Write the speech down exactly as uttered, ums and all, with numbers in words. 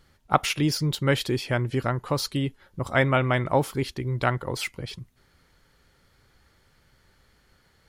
Abschließend möchte ich Herrn Virrankoski noch einmal meinen aufrichtigen Dank aussprechen.